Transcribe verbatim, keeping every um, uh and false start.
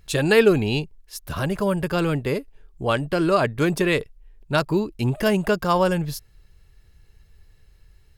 చెన్నైలోని స్థానిక వంటకాలు అంటే వంటల్లో అడ్వెంచరే. నాకు ఇంకా ఇంకా కావాలనిపిస్